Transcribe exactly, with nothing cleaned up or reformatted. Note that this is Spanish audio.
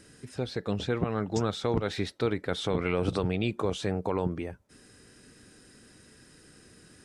Quizás se conservan algunas obras históricas sobre los dominicos en Colombia.